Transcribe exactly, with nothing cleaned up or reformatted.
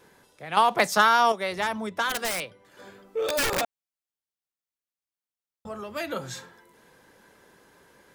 Que no, pesado, que ya es muy tarde. Por lo menos.